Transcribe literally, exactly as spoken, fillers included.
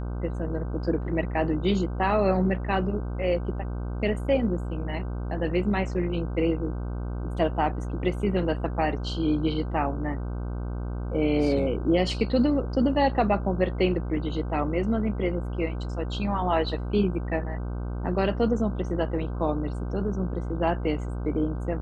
pensando no futuro para o mercado digital, é um mercado, eh, que está crescendo, assim, né, cada vez mais surgem empresas, startups que precisam dessa parte digital, né. Sim. Eh, e acho que tudo tudo vai acabar convertendo para o digital, mesmo as empresas que antes só tinham a loja física, né, agora todas vão precisar ter um e-commerce, todas vão precisar ter essa experiência